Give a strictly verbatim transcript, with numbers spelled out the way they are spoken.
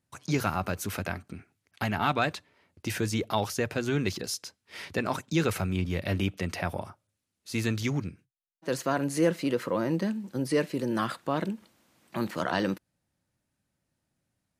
ihrer Arbeit zu verdanken. Eine Arbeit, die für sie auch sehr persönlich ist. Denn auch ihre Familie erlebt den Terror. Sie sind Juden. Das waren sehr viele Freunde und sehr viele Nachbarn und vor allem